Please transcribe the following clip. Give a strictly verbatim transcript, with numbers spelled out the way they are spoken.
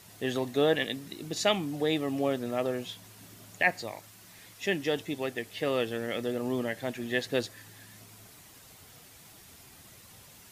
There's a good, and but some waver more than others. That's all. You shouldn't judge people like they're killers or they're, or they're going to ruin our country just because